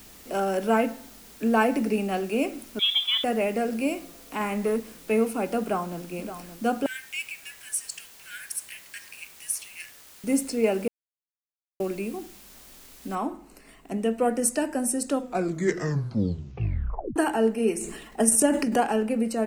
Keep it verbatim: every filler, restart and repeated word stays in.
right light green algae, red algae, and Bryophyta brown algae. Brown algae. The plant taking the consist of plants and algae. This three, this three algae I told you now, and the Protista consist of algae and the algae, except the algae which are